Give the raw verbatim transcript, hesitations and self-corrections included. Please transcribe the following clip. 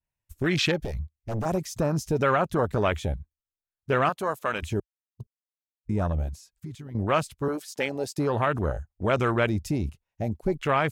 free shipping, and that extends to their outdoor collection. Their outdoor furniture, the elements, featuring rust-proof stainless steel hardware, weather-ready teak, and quick-dry